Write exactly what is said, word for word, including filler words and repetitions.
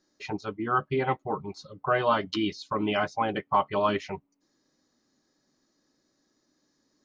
of European importance of greylag geese from the Icelandic population.